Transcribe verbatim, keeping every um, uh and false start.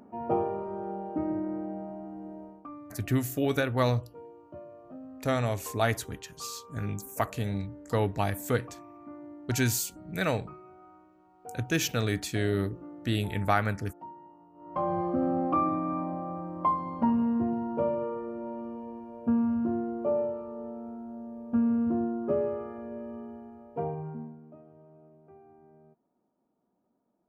To do for that, well, turn off light switches and fucking go by foot, which is, you know, additionally to being environmentally.